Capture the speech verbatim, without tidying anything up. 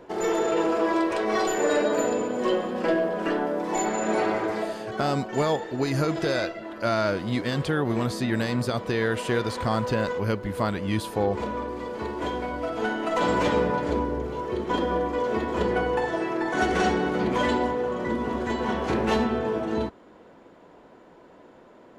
Um, well, we hope that uh, you enter. We want to see your names out there. Share this content. We hope you find it useful.